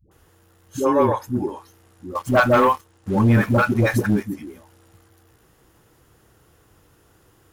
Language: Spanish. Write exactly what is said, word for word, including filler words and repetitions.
Solo los puros y los chácharos ponían en práctica este principio.